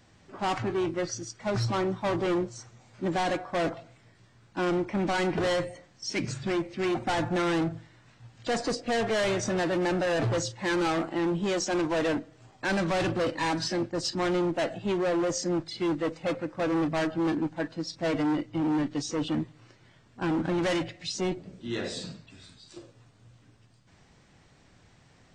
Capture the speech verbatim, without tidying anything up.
Property versus Coastline Holdings, Nevada Corp, um, combined with six three three five nine. Justice Perigary is another member of this panel, and he is unavoidable. unavoidably absent this morning, but he will listen to the tape recording of argument and participate in, in the decision. Um, are you ready to proceed? Yes.